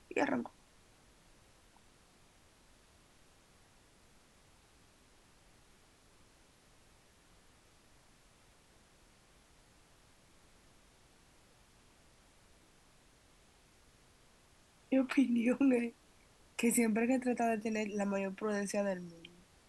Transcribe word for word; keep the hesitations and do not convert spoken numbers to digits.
Y arranco. Mi opinión es que siempre hay que tratar de tener la mayor prudencia del mundo.